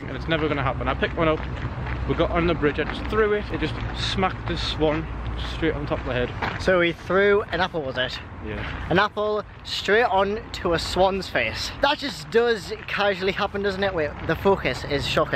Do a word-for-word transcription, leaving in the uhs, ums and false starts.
and it's never going to happen. I picked one up, we got on the bridge, I just threw it, it just smacked the swan straight on top of the head. So he threw an apple, was it? Yeah. An apple straight on to a swan's face. That just does casually happen, doesn't it? Wait, the focus is shocking.